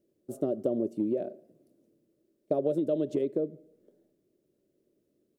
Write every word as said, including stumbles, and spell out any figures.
God's not done with you yet. God wasn't done with Jacob.